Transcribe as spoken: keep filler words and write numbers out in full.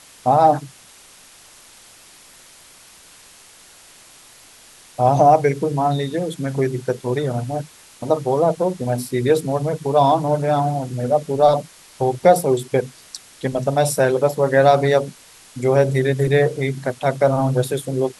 हाँ हाँ हाँ बिल्कुल मान लीजिए, उसमें कोई दिक्कत थोड़ी है। मैंने मतलब बोला तो कि मैं सीरियस मोड में पूरा ऑन हो गया हूँ, मेरा पूरा फोकस है उस पर कि मतलब मैं सिलेबस वगैरह भी अब जो है धीरे धीरे इकट्ठा कर रहा हूँ। जैसे सुन लो